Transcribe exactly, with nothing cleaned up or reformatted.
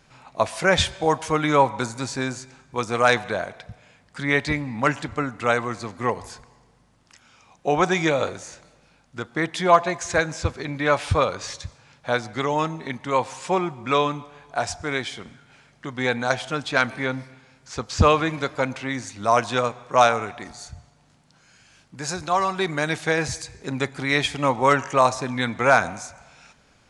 A fresh portfolio of businesses was arrived at, creating multiple drivers of growth. Over the years, the patriotic sense of India First has grown into a full-blown aspiration to be a national champion, subserving the country's larger priorities. This is not only manifest in the creation of world-class Indian brands,